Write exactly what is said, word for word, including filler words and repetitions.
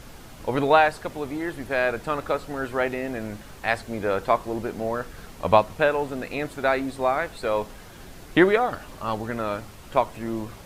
Over the last couple of years, we've had a ton of customers write in and ask me to talk a little bit more about the pedals and the amps that I use live. So here we are. Uh, we're going to talk through